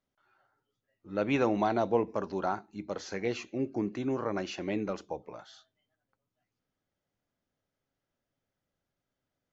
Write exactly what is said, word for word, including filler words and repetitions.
La vida humana vol perdurar i persegueix un continu renaixement dels pobles.